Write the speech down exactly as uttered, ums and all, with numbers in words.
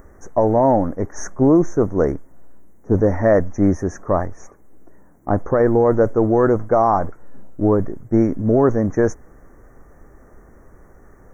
alone, exclusively to the head, Jesus Christ. I pray, Lord, that the Word of God would be more than just